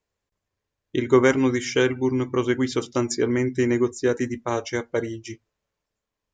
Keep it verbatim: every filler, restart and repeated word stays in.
Il governo di Shelburne proseguì sostanzialmente i negoziati di pace a Parigi.